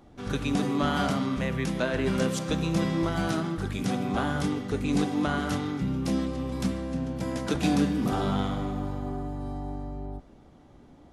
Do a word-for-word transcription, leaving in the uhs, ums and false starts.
Cooking with Mom, everybody loves cooking with Mom. Cooking with Mom, cooking with Mom, cooking with Mom.